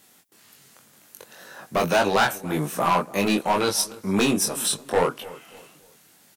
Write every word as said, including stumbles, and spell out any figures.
But that left me without any honest means of support.